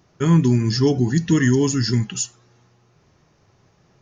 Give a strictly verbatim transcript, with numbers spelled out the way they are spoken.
Jogando um jogo vitorioso juntos